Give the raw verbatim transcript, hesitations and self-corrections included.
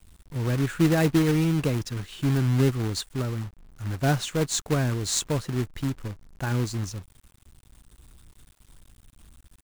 Already through the Iberian Gate a human river was flowing, and the vast red square was spotted with people, thousands of